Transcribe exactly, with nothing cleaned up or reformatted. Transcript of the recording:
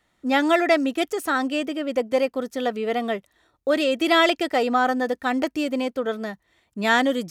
ഞങ്ങളുടെ മികച്ച സാങ്കേതിക വിദഗ്ധരെക്കുറിച്ചുള്ള വിവരങ്ങൾ ഒരു എതിരാളിക്ക് കൈമാറുന്നത് കണ്ടെത്തിയതിനെ തുടർന്ന് ഞാൻ ഒരു